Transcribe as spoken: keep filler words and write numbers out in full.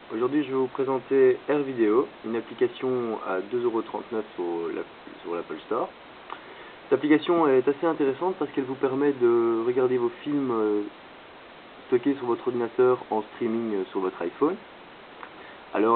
Aujourd'hui, je vais vous présenter AirVideo, une application à deux euros trente-neuf sur l'Apple Store. Cette application est assez intéressante parce qu'elle vous permet de regarder vos films stockés sur votre ordinateur en streaming sur votre iPhone. Alors,